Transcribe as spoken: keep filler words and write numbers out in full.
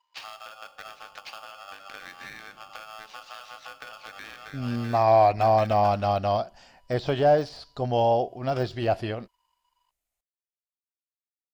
No, no, no, no, no. Eso ya es como una desviación.